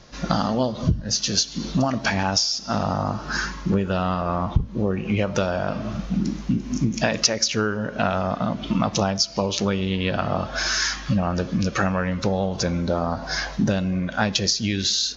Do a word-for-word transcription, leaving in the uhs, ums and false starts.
Uh, well, it's just one pass uh, with uh, where you have the uh, texture uh, applied supposedly, uh, you know, on the, the primary involved, and uh, then I just use